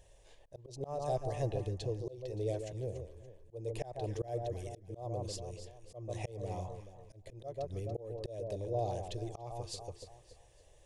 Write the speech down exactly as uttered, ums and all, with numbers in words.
and was not apprehended until late in the afternoon, when the captain dragged me ignominiously from the haymow and conducted me more dead than alive to the office of